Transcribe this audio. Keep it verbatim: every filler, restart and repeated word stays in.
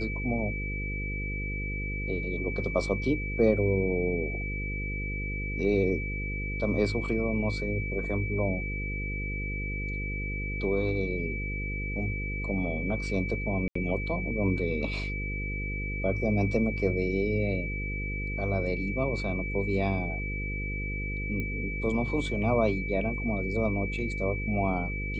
es como eh, lo que te pasó a ti, pero eh, también he sufrido, no sé, por ejemplo, tuve un, como un accidente con mi moto, donde prácticamente me quedé a la deriva, o sea, no podía, mm, pues no funcionaba y ya eran como las diez de la noche y estaba como a